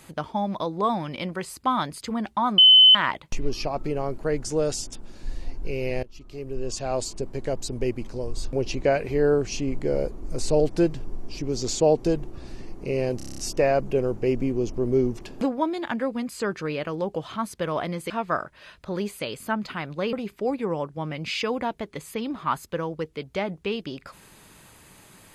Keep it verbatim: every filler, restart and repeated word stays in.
the home alone in response to an online ad. She was shopping on Craigslist, and she came to this house to pick up some baby clothes. When she got here, she got assaulted. She was assaulted and stabbed, and her baby was removed. The woman underwent surgery at a local hospital and is in recovery. Police say sometime later, a thirty-four-year-old woman showed up at the same hospital with the dead baby.